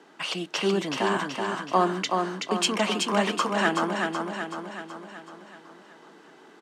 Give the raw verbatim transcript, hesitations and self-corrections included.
allu clywed yn dda, ond wyt ti'n gallu gweld y cwpan o'n rhan o'n rhan o'n rhan o'n rhan o'n